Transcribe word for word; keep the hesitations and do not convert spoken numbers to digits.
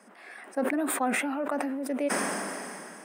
তো আপনারা ফর্সা হওয়ার কথা ভেবে যদি